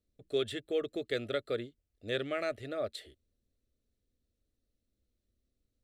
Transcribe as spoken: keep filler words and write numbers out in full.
କୋଝିକୋଡ଼୍‌କୁ କେନ୍ଦ୍ର କରି ନିର୍ମାଣାଧୀନ ଅଛି ।